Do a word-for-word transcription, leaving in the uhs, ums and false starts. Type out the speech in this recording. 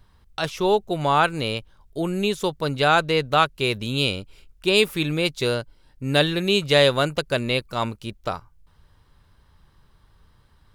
अशोक कुमार ने उन्नी सौ पंजाह् दे द्हाके दियें केईं फिल्में च नलिनी जयवंत कन्नै कम्म कीता।